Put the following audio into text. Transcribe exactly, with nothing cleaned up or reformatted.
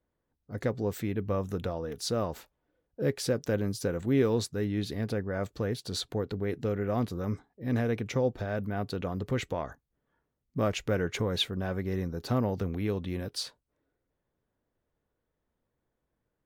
a couple of feet above the dolly itself, except that instead of wheels, they used anti-grav plates to support the weight loaded onto them and had a control pad mounted on the push bar. Much better choice for navigating the tunnel than wheeled units.